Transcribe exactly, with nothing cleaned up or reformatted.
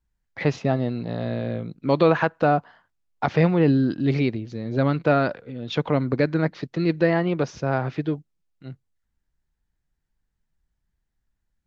بحيث يعني ان آه، الموضوع ده حتى افهمه لل- لغيري زي, زي ما انت. يعني شكرا بجد انك فدتني بده يعني، بس هفيده.